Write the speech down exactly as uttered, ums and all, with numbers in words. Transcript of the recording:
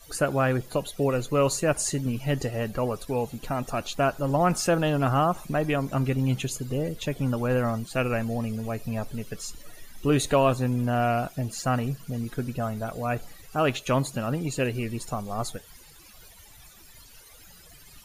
Looks that way with Top Sport as well. South Sydney head-to-head, one dollar twelve. You can't touch that. The line's seventeen and a half. Maybe I'm, I'm getting interested there. Checking the weather on Saturday morning and waking up, and if it's blue skies and uh, and sunny, then you could be going that way. Alex Johnston, I think you said it here this time last week.